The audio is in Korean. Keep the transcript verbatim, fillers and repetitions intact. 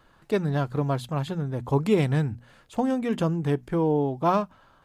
겠느냐 그런 말씀을 하셨는데 거기에는 송영길 전 대표가